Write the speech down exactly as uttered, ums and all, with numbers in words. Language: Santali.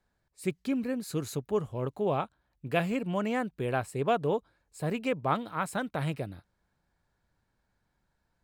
ᱥᱤᱠᱤᱢ ᱨᱮᱱ ᱥᱩᱨᱥᱩᱯᱩᱨ ᱦᱚᱲ ᱠᱚᱣᱟᱜ ᱜᱟᱹᱦᱤᱨ ᱢᱚᱱᱮᱭᱟᱱ ᱯᱮᱲᱟ ᱥᱮᱵᱟ ᱫᱚ ᱥᱟᱹᱨᱤᱜᱮ ᱵᱟᱝ ᱟᱸᱥ ᱟᱱ ᱛᱟᱦᱮᱸ ᱠᱟᱱᱟ ᱾